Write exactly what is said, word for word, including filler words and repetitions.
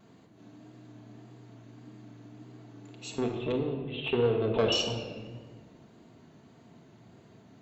Смертельный фестиваль Наташа.